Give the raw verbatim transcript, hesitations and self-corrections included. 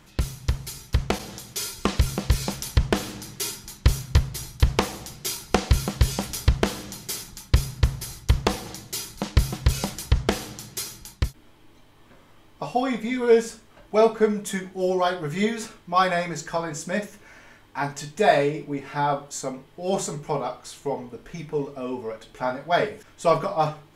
Ahoy viewers, welcome to All Right Reviews. My name is Colin Smith and today we have some awesome products from the people over at Planet Wave. So I've got a